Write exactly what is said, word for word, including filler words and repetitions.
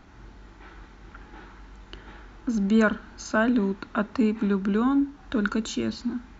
сбер салют а ты влюблен только честно